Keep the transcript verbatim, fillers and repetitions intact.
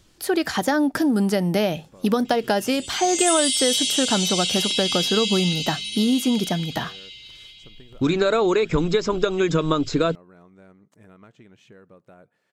수출이 가장 큰 문제인데 이번 달까지 팔 개월째 수출 감소가 계속될 것으로 보입니다. 이희진 기자입니다. 우리나라 올해 경제 성장률 전망치가